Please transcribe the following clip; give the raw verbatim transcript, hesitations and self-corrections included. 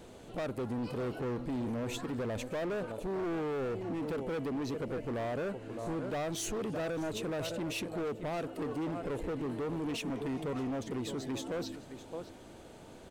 parte dintre copiii noștri de la școală cu interpret de muzică populară, cu dansuri, dar în același timp și cu o parte din prohodul Domnului și Mântuitorului nostru Iisus Hristos.